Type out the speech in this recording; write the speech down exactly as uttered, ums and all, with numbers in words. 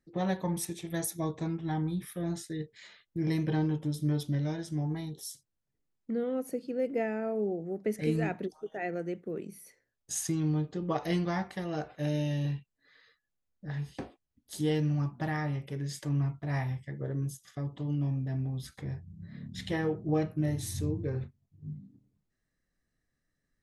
Ela é como se eu estivesse voltando na minha infância e lembrando dos meus melhores momentos. Nossa, que legal. Vou É, pesquisar em- para escutar ela depois. sim, muito bom. É igual aquela é, ai, que é numa praia, que eles estão na praia, que agora me faltou o nome da música. Acho que é What My Sugar.